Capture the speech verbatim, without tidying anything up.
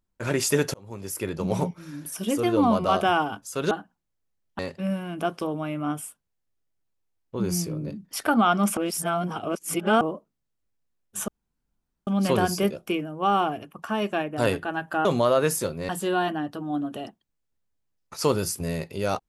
上がりしてると思うんですけれども、うん、それそれでもでもまだ、まだ、それでもね、うん、だと思います。そううですよね。ん。しかもあのサウナハウスが、その値そうですよね。段でっていうのは、やっぱ海外ではなはい。かなかでもまだですよね。味わえないと思うので。そうですね。いや、